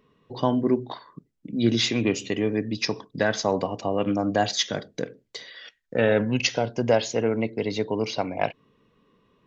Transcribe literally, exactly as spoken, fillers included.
Okan Buruk gelişim gösteriyor ve birçok ders aldı, hatalarından ders çıkarttı. Ee, bu çıkarttığı derslere örnek verecek olursam eğer,